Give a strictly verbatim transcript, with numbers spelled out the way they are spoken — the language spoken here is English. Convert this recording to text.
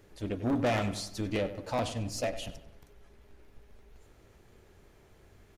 to the boot bands to their percussion section.